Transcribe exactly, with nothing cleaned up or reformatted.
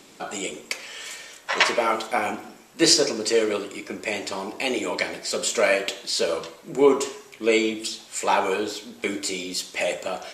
The ink. It's about um, this little material that you can paint on any organic substrate, so wood, leaves, flowers, booties, paper.